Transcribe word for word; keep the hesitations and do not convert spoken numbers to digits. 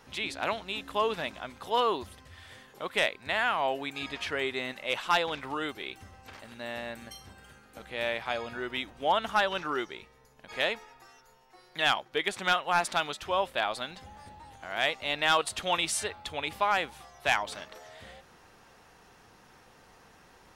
Jeez, I don't need clothing. I'm clothed. Okay, now we need to trade in a Highland Ruby. And then, okay, Highland Ruby. One Highland Ruby. Okay. Now, biggest amount last time was twelve thousand. Alright, and now it's twenty-five thousand.